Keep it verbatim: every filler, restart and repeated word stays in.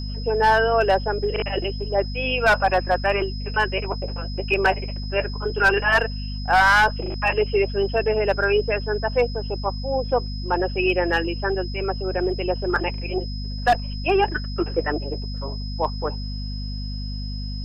sesionado la Asamblea Legislativa para tratar el tema de, bueno, de qué manera poder controlar a fiscales y defensores de la provincia de Santa Fe. Esto se pospuso, van a seguir analizando el tema seguramente la semana que viene. Y hay otros que también se pospuesto.